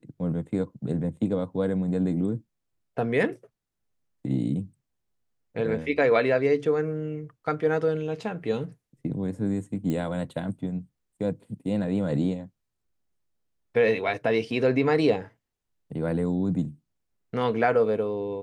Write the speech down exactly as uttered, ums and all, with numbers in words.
Como el Benfica, el Benfica va a jugar el Mundial de Clubes. ¿También? Sí. El ya- Benfica igual ya había hecho buen campeonato en la Champions. sí, por eso dice que ya van a Champions. Ya tienen a Di María. Pero igual está viejito el Di María. Igual es útil. No, claro, pero